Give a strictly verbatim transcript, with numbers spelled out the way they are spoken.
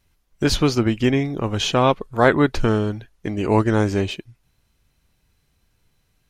This was the beginning of a sharp rightward turn in the organization.